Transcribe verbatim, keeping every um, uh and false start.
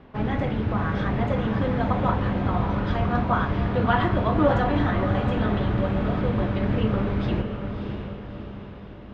น่าจะดีกว่าค่ะน่าจะดีขึ้นแล้วก็ปลอดภัยต่อคนไข้มากกว่าหรือว่าถ้าเกิดว่ากลัวจะไม่หายเลยจริงเรามีอีกตัวนึงก็คือเหมือนเป็นครีมบำรุงผิว